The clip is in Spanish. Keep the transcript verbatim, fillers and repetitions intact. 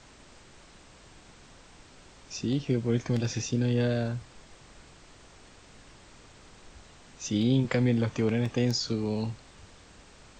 Sí, que por último el asesino ya... Sí, en cambio los tiburones están en su...